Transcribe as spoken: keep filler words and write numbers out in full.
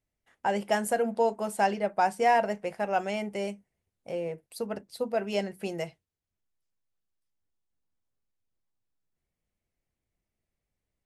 a descansar un poco, salir a pasear, despejar la mente. Eh, súper, súper bien el fin de.